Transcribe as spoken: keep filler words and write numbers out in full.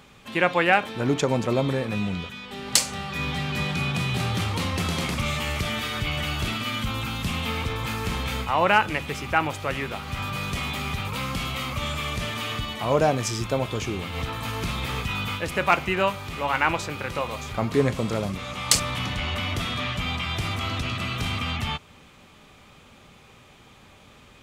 Quiero apoyar la lucha contra el hambre en el mundo. Ahora necesitamos tu ayuda. Ahora necesitamos tu ayuda. Este partido lo ganamos entre todos. Campeones contra el hambre.